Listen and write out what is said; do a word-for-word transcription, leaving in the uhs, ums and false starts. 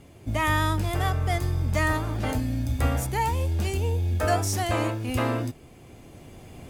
Down and up and down and stay the same.